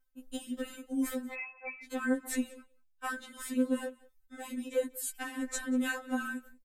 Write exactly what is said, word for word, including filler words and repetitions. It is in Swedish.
因为无人而听，I can feel it, maybe it's at a never.